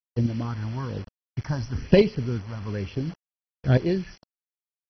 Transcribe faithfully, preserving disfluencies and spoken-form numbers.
in the modern world, because the face of those revelations uh, is